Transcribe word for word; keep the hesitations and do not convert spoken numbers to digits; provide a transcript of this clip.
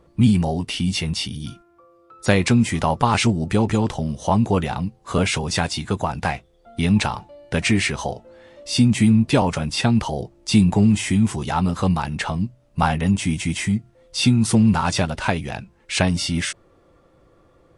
密谋提前起义。在争取到八十五标标统黄国梁和手下几个管带、营长的支持后，新军调转枪头进攻巡抚衙门和满城、满人聚居区，轻松拿下了太原、山西。